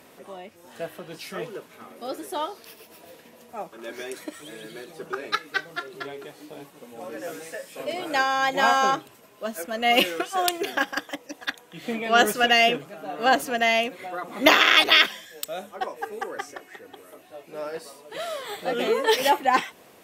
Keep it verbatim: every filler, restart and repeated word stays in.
Boy. Death of the Tree. What was the song? Oh. And they're meant, and they're meant to blink. Yeah, I guess so. Ooh, nah, nah. What's my name? Oh, nah, nah. What's my name? What's my name? Nah, nah. Huh? I got full reception, bro. Nice. Okay, enough of that.